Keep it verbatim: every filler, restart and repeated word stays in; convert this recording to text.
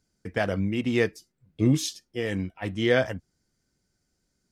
that immediate boost in idea and